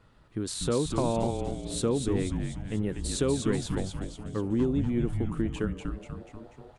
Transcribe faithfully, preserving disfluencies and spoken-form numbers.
He was so tall, so big, and yet so graceful, a really beautiful creature.